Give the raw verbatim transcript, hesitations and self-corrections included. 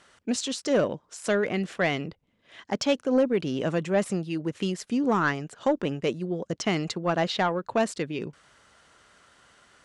Mister Still, sir and friend, I take the liberty of addressing you with these few lines, hoping that you will attend to what I shall request of you.